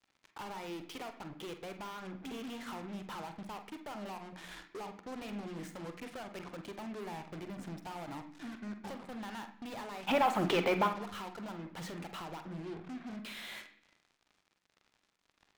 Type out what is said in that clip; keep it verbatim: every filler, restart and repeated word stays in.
อะไรที่เราสังเกตได้บ้างที่ที่เขามีภาวะซึมเศร้าพี่เฟืองลองลองพูดในมุมหรือสมมติพี่เฟืองเป็นคนที่ต้องดูแลคนที่เป็นซึมเศร้าเนาะคนคนนั้นอ่ะมีอะไรให้เราสังเกตได้บ้างว่าเขากำลังเผชิญกับภาวะนี้อยู่